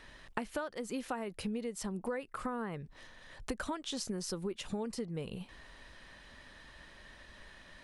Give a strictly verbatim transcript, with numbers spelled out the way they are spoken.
I felt as if I had committed some great crime, the consciousness of which haunted me.